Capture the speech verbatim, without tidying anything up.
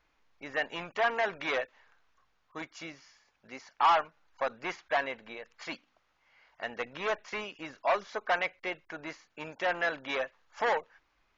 is an internal gear which is this arm for this planet gear three, and the gear three is also connected to this internal gear four,